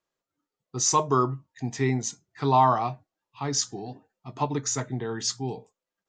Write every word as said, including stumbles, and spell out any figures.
The suburb contains Killara High School, a public secondary school.